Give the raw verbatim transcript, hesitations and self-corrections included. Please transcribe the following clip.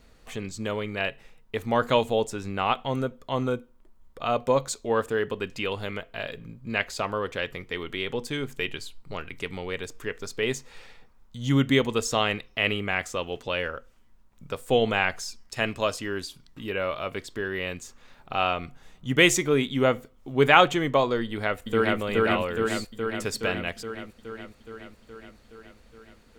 options, knowing that if Markelle Fultz is not on the on the uh, books, or if they're able to deal him uh, next summer, which I think they would be able to if they just wanted to give him away to free up the space, you would be able to sign any max level player, the full max, ten plus years, you know, of experience. Um, you basically, you have, without Jimmy Butler, you have thirty million dollars to spend next.